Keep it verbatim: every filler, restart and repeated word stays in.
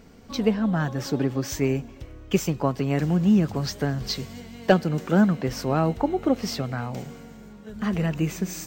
derramada sobre você, que se encontra em harmonia constante, tanto no plano pessoal como profissional. Agradeça